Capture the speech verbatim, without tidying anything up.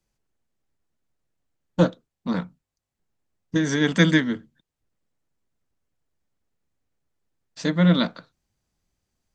Bueno, sí, sí, el típico. Sí, pero la,